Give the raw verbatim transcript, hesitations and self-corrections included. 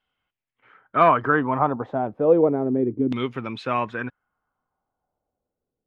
Oh, agreed, one hundred percent. Philly went out and made a good move for themselves, and